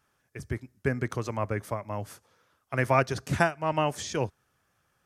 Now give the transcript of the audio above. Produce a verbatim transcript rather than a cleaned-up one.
it's been because of my big fat mouth. And if I just kept my mouth shut,